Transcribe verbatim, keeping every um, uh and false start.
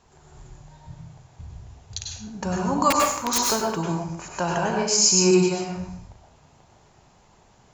дорога в пустоту, вторая серия.